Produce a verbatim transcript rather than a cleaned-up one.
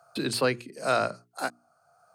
It's like uh, I,